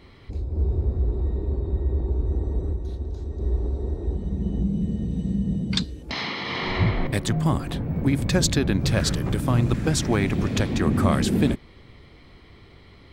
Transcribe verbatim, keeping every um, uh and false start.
At DuPont, we've tested and tested to find the best way to protect your car's finish.